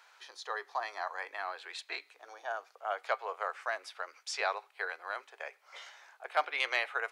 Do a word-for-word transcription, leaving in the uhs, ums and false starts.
story playing out right now as we speak, and we have a couple of our friends from Seattle here in the room today. A company you may have heard of